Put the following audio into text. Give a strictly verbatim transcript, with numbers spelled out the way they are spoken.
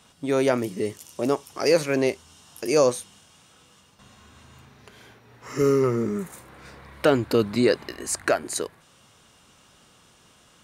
Yo ya me iré. Bueno, adiós, René. Adiós. Tantos días de descanso.